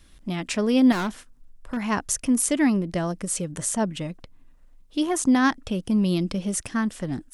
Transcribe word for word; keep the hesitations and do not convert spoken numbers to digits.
Naturally enough, perhaps considering the delicacy of the subject, he has not taken me into his confidence.